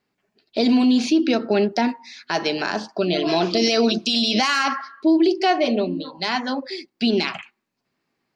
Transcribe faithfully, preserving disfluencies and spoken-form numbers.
El municipio cuenta además con el monte de utilidad pública denominado Pinar.